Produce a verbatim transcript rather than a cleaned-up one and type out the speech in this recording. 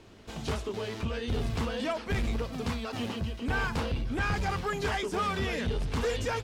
Just the way players play. Yo, Biggie. Up to me, I give you, give you nah, now I gotta bring the Ace Hood in. D J